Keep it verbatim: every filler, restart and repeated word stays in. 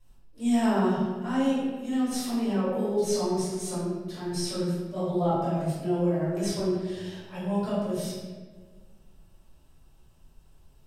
Yeah, I you know, it's funny how old songs sometimes sort of bubble up out of nowhere. And this one, I woke up with